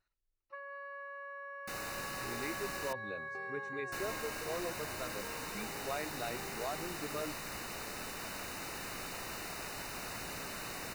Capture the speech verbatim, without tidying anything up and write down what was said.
Related problems, which may surface all of a sudden, keep wildlife warden debunked.